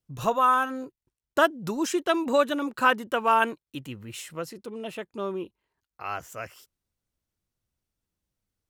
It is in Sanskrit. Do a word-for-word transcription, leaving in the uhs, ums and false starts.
भवान् तत् दूषितं भोजनं खादितवान् इति विश्वसितुं न शक्नोमि। असह्यम्!